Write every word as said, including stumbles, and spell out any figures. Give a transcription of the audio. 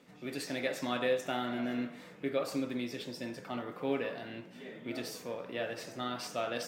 We were just going to get some ideas down, and then we got some of the musicians in to kind of record it, and we just thought, yeah, this is nice, like let's